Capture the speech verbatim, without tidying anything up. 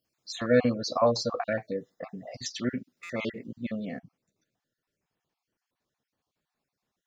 Survey was also active in the History Trade Union.